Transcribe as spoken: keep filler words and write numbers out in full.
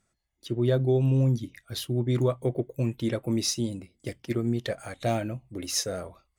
Kibuyaga omungi asuubirwa okukuntira ku misinde gya kilomita ataano buli ssaawa.